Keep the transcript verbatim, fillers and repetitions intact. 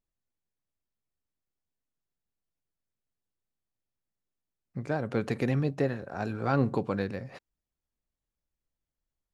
Claro, pero te querés meter al banco, ponele.